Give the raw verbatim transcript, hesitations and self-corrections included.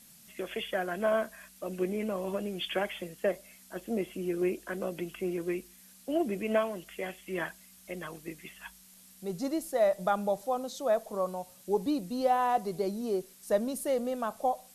the official and now bambuni no honey instructions say as me see your way and not been your way who be now on tiasia and now baby sir me jidi say bambofo no so ekro no obi bia de de yie se mi say me makọ